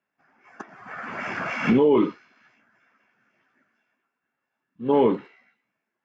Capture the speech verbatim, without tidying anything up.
null, null.